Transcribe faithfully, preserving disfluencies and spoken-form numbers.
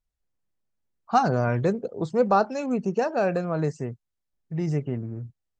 हाँ गार्डन उसमें बात नहीं हुई थी क्या गार्डन वाले से डीजे के लिए?